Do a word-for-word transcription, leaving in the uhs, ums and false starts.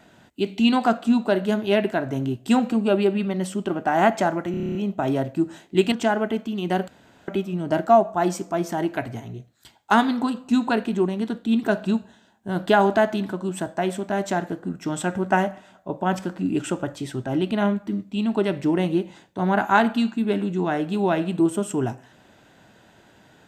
ये तीनों का क्यूब करके हम ऐड कर देंगे। क्यों? क्योंकि अभी अभी मैंने सूत्र बताया चार बटे तीन पाई आर क्यूब, लेकिन चार बटे तीन इधर बटे तीन उधर का और पाई से पाई सारे कट जाएंगे। हम इनको क्यूब करके जोड़ेंगे तो तीन का क्यूब क्या होता है, तीन का क्यूब सत्ताईस होता है, चार का क्यूब चौंसठ होता है और पाँच का क्यूब एक सौ पच्चीस होता है। लेकिन हम तीनों को जब जोड़ेंगे तो हमारा आर क्यूब की वैल्यू जो आएगी वो आएगी दो सौ सोलह।